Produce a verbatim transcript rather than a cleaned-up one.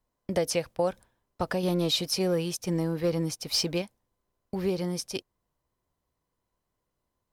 До тех пор, пока я не ощутила истинной уверенности в себе, уверенности